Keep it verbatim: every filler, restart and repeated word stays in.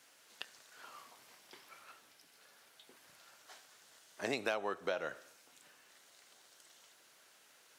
I think that worked better.